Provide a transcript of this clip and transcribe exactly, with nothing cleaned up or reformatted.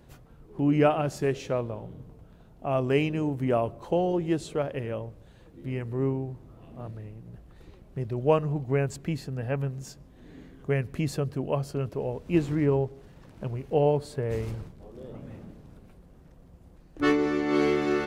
Hu ya'aseh shalom. Aleinu v'al kol Yisrael v'yemru amen. May the one who grants peace in the heavens grant peace unto us and unto all Israel. And we all say,